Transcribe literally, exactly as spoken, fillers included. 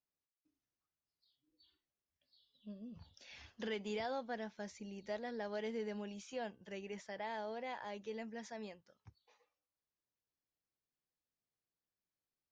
Retirado para facilitar las labores de demolición, regresará ahora a aquel emplazamiento.